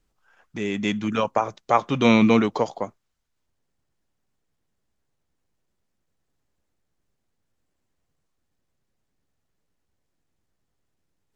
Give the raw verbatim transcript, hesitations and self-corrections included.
des, des douleurs par- partout dans, dans le corps, quoi.